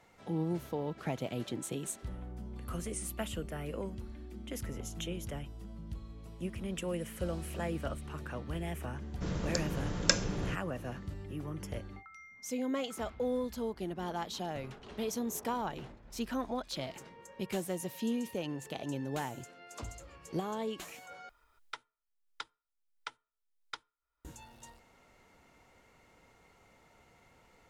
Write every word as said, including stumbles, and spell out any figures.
All four credit agencies. Because it's a special day, or just because it's a Tuesday, you can enjoy the full-on flavour of pucker whenever, wherever, however you want it. So your mates are all talking about that show, but it's on Sky, so you can't watch it, because there's a few things getting in the way. Like...